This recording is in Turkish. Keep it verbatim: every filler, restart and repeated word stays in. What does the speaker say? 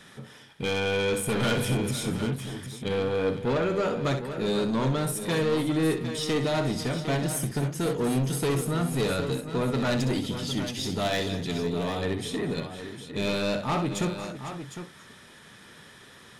Ee, sever diye düşündüm. Ee, bu arada bak e, No Man's Sky ile ilgili bir şey daha diyeceğim. Bence sıkıntı oyuncu sayısından ziyade. Bu arada bence de iki kişi, üç kişi daha eğlenceli olur. O ayrı bir şey de. Ee, abi çok